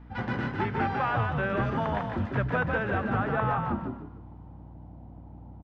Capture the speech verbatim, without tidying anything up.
Y me parte el amor después de la playa.